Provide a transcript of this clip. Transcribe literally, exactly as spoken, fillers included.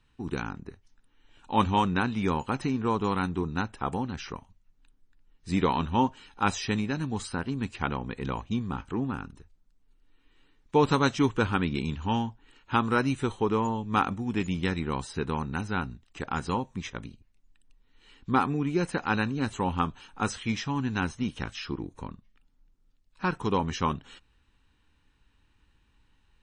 بودند. آنها نه لیاقت این را دارند و نه توانش را، زیرا آنها از شنیدن مستقیم کلام الهی محرومند. با توجه به همه اینها، هم ردیف خدا معبود دیگری را صدا نزن که عذاب میشوی. مأموریت علنیت را هم از خیشان نزدیکت شروع کن. هر کدامشان